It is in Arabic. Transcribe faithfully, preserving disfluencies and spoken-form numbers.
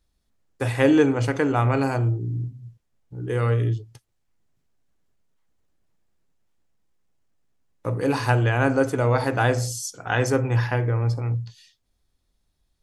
تحل المشاكل اللي عملها ال ال إيه آي agent. طب ايه الحل؟ يعني انا دلوقتي لو واحد عايز عايز ابني حاجة مثلا،